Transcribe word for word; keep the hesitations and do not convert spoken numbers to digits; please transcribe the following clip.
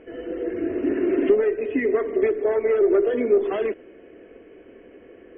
तुम्हें किसी वक्त भी कौमी और वतनी मुखालिफ